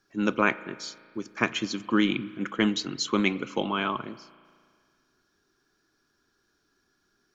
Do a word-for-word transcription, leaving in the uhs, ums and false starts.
in the blackness, with patches of green and crimson swimming before my eyes.